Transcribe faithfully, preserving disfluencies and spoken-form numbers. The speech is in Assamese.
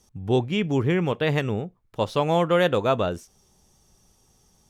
বগী বুঢ়ীৰ মতে হেনো ফচঙৰ দৰে দগাবাজ